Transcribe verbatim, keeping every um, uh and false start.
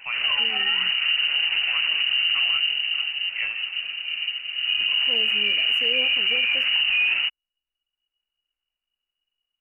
Pues mira, si he ido a conciertos